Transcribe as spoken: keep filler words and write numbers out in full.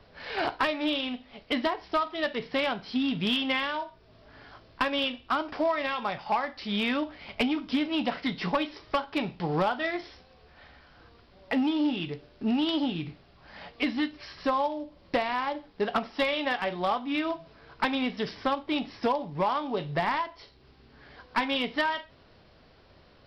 I mean, is that something that they say on T V now? I mean, I'm pouring out my heart to you, and you give me Doctor Joyce fucking Brothers? Need, need. Is it so bad that I'm saying that I love you? I mean, is there something so wrong with that? I mean, is that...